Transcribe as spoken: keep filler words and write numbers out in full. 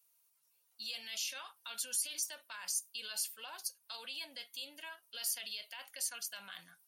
I en això els ocells de pas i les flors haurien de tindre la serietat que se'ls demana.